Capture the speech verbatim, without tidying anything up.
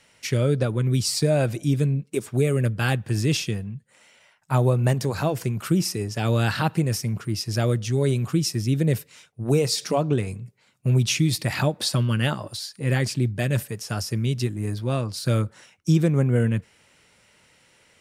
show that when we serve, even if we're in a bad position, our mental health increases, our happiness increases, our joy increases. Even if we're struggling, when we choose to help someone else, it actually benefits us immediately as well. So even when we're in a